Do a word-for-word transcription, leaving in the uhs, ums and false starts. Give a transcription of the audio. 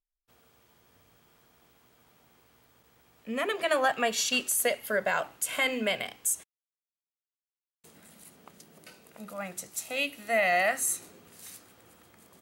And then I'm going to let my sheet sit for about ten minutes. I'm going to take this